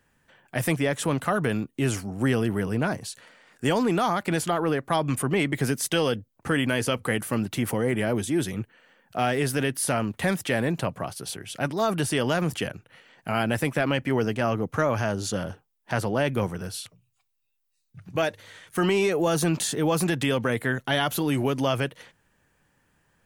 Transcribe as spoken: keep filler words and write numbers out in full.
I think the X one Carbon is really, really nice. The only knock, and it's not really a problem for me because it's still a pretty nice upgrade from the T four eighty I was using, uh, is that it's um, tenth gen Intel processors. I'd love to see eleventh gen, uh, and I think that might be where the Galago Pro has uh, has a leg over this. But for me, it wasn't it wasn't a deal breaker. I absolutely would love it.